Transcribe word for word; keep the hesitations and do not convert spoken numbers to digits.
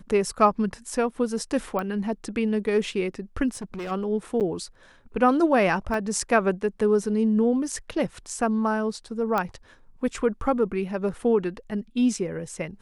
The escarpment itself was a stiff one and had to be negotiated principally on all fours, but on the way up I discovered that there was an enormous cleft some miles to the right, which would probably have afforded an easier ascent.